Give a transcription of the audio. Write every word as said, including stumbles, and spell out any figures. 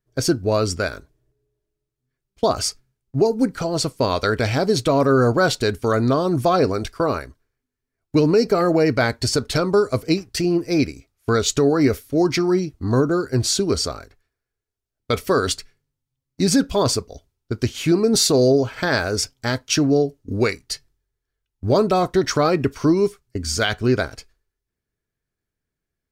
as it was then. Plus, what would cause a father to have his daughter arrested for a non-violent crime? We'll make our way back to September of eighteen eighty for a story of forgery, murder, and suicide. But first, is it possible that the human soul has actual weight? One doctor tried to prove exactly that.